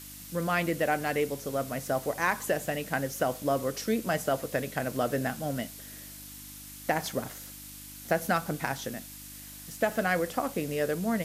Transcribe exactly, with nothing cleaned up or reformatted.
reminded that I'm not able to love myself or access any kind of self-love or treat myself with any kind of love in that moment. That's rough. That's not compassionate. Steph and I were talking the other morning.